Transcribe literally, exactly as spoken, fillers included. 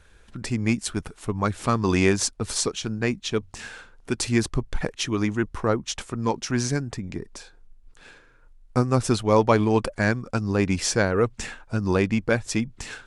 he meets with from my family is of such a nature that he is perpetually reproached for not resenting it, and that as well by Lord M. and Lady Sarah and Lady Betty